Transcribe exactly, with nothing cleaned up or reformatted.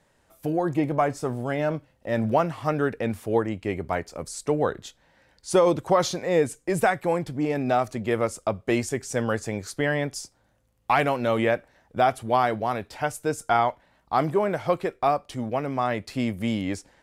four gigabytes of RAM, and one hundred forty gigabytes of storage. So the question is, is that going to be enough to give us a basic sim racing experience? I don't know yet. That's why I want to test this out. I'm going to hook it up to one of my T Vs